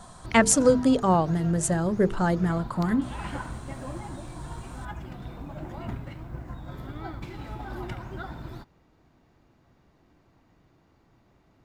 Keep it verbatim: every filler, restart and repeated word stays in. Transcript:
Absolutely all, mademoiselle, replied Malicorne.